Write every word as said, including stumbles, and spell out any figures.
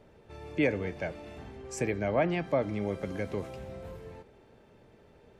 Первый этап – соревнования по огневой подготовке.